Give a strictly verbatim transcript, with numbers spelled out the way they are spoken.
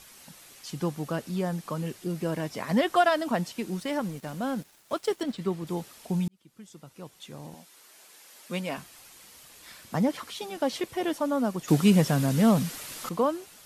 지도부가 이 안건을 의결하지 않을 거라는 관측이 우세합니다만 어쨌든 지도부도 고민이 깊을 수밖에 없죠. 왜냐? 만약 혁신위가 실패를 선언하고 조기 해산하면 그건